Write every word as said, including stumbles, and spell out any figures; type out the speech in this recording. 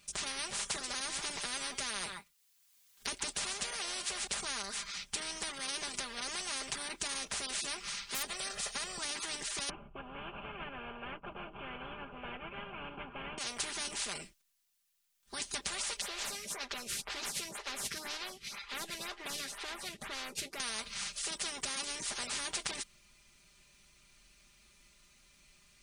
parents to love and honor God. At the tender age of twelve, during the reign of the Roman Emperor Diocletian, Avenel's unwavering faith would lead him on a remarkable journey of martyrdom and divine intervention. With the persecutions against Christians escalating, Avenel made a fervent prayer to God, seeking guidance on how to confront